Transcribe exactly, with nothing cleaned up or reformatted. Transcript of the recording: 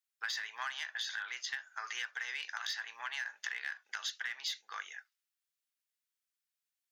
La cerimònia es realitza el dia previ a la cerimònia d'entrega dels Premis Goya.